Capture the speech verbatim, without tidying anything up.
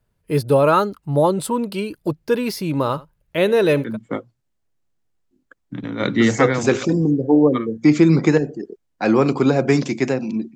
इस दौरान मॉनसून की उत्तरी सीमा एन एल एम का بالفعل. لا دي بالظبط حاجة زي الفيلم اللي هو ال- في فيلم كده الوانه كلها بينك كده